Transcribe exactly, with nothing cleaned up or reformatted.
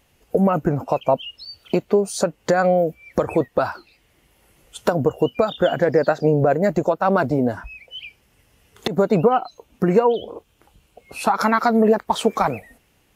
Umar bin Khattab itu sedang berkhutbah. Sedang berkhutbah berada di atas mimbarnya di kota Madinah. Tiba-tiba beliau seakan-akan melihat pasukan.